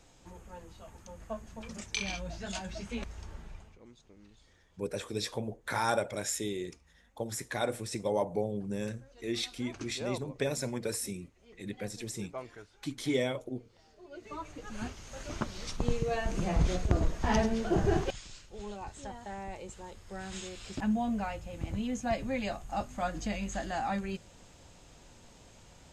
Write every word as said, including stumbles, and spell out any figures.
Botar as coisas como cara pra ser... Como se cara fosse igual a bom, né? Eles que o chinês não pensa muito assim. Ele pensa tipo assim, o que que é o... All of that stuff there is like branded. And one guy came in and he was like really upfront, you know, he was like, look, I really